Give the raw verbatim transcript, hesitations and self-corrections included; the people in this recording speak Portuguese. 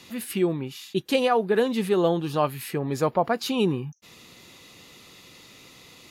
nove filmes. E quem é o grande vilão dos nove filmes? É o Palpatine.